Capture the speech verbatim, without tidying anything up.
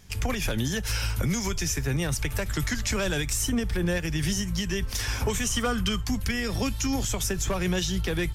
Pour les familles, nouveauté cette année, un spectacle culturel avec ciné plein air et des visites guidées. Au festival de poupées, retour sur cette soirée magique avec